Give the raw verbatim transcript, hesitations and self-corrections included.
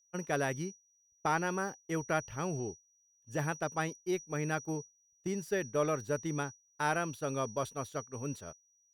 उदाहरणका लागि, पानामा एउटा ठाउँ हो जहाँ तपाईँ एक महिनाको तिन सय डलर जतिमा आरामसँग बस्न सक्नुहुन्छ।